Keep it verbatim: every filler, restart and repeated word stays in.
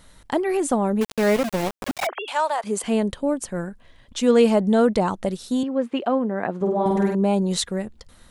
Under his arm he carried a book. He held out his hand towards her. Julia had no doubt that he was the owner of the wandering manuscript.